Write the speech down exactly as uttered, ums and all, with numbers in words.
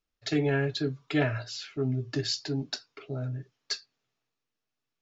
Letting out of gas from the distant planet.